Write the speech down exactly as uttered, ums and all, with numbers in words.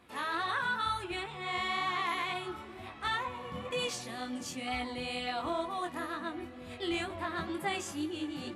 草原，爱的圣泉流淌，流淌在心。